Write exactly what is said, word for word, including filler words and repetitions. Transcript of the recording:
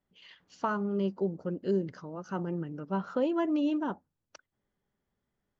ฟังในกลุ่มคนอื่นเขาอะค่ะ มันเหมือนแบบว่า เฮ้ย วันนี้แบบ